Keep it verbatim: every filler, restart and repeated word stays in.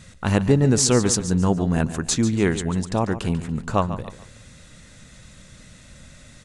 I had been in the service of the nobleman for two years when his daughter came from the Kaaba.